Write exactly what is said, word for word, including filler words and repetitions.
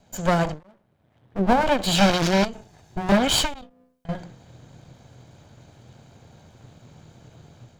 Свадьба. Город жизни. Наше